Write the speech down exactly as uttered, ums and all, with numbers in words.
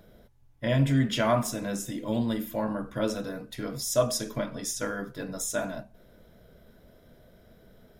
Andrew Johnson is the only former president to have subsequently served in the Senate.